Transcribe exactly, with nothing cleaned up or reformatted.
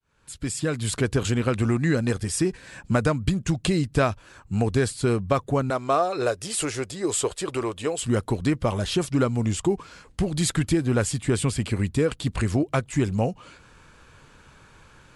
Spécial du secrétaire général de l'ONU en R D C, Madame Bintou Keïta. Modeste Bakwanama l'a dit ce jeudi au sortir de l'audience lui accordée par la chef de la MONUSCO pour discuter de la situation sécuritaire qui prévaut actuellement.